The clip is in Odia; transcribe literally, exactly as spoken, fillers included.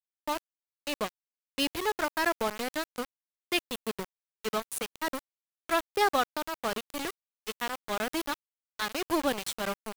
ବିଭିନ୍ନ ପ୍ରକାର ବନ୍ୟଜନ୍ତୁ ଦେଖିଥିଲୁ ଏବଂ ସେଠାରୁ ପ୍ରତ୍ୟାବର୍ତ୍ତନ କରିଥିଲୁ। ଏହାର ପରଦିନ ଆମେ ଭୁବନେଶ୍ୱରକୁ